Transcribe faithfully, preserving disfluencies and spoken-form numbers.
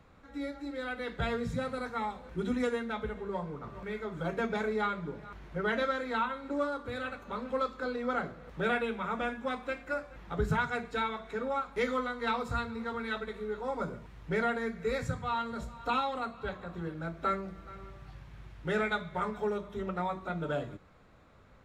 තියෙද්දි මේ රටේ පැය විසිහතරක විදුලිය දෙන්න අපිට පුළුවන් වුණා. මේක වැඩ බැරි ආණ්ඩුව. මේ වැඩ බැරි ආණ්ඩුව මේ රට මංගලොත් කරලා ඉවරයි. මේ රටේ මහ බැංකුවත් එක්ක අපි සාකච්ඡාවක් කරුවා. ඒගොල්ලන්ගේ අවසාන නිගමනය අපිට කිව්වේ කොහමද? මේ රටේ දේශපාලන ස්ථාවරත්වයක් ඇති වෙන්නේ නැත්නම් මේ රට බංකොලොත් වීම නවත්තන්න බෑ.